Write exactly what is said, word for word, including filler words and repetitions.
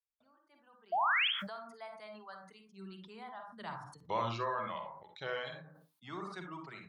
Don't let anyone treat you like a rough draft. Buongiorno, ok? You're the blueprint.